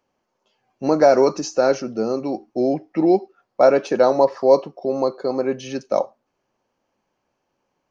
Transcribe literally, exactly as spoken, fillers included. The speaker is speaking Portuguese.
Uma garota está ajudando outro para tirar uma foto com uma câmera digital.